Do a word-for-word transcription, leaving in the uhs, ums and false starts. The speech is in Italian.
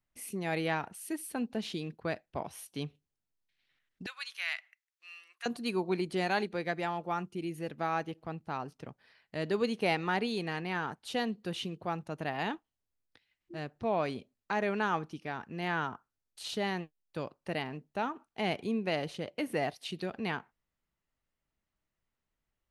Signori, ha sessantacinque posti. Dopodiché, mhmm, intanto dico quelli generali, poi capiamo quanti riservati e quant'altro. Ehm, dopodiché Marina ne ha centocinquantatré, ehm, poi Aeronautica ne ha centotrenta e invece Esercito ne ha